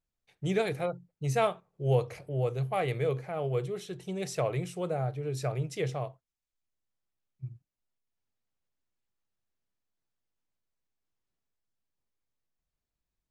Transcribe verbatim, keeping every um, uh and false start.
你了解他的，你像我看我的话也没有看，我就是听那个小林说的啊，就是小林介绍。嗯